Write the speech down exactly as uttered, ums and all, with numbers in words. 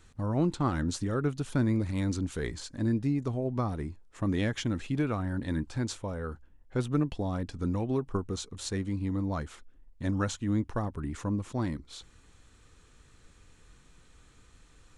Our own times, the art of defending the hands and face, and indeed the whole body, from the action of heated iron and intense fire, has been applied to the nobler purpose of saving human life and rescuing property from the flames.